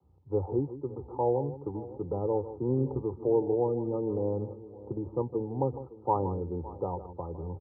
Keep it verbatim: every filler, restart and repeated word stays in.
The haste of the column to reach the battle seemed to the forlorn young man to be something much finer than stout fighting.